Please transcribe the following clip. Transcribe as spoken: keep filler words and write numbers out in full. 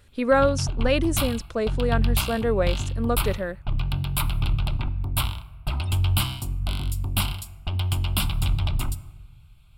He rose, laid his hands playfully on her slender waist, and looked at her.